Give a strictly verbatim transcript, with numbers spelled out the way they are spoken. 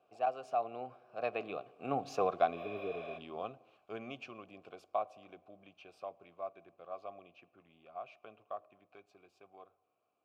organizează sau nu revelion. Nu se organizează revelion în niciunul dintre spațiile publice sau private de pe raza municipiului Iași, pentru că activitățile se vor